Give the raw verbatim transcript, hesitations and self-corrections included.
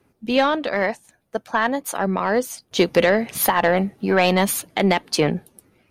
Beyond Earth, the planets are Mars, Jupiter, Saturn, Uranus, and Neptune.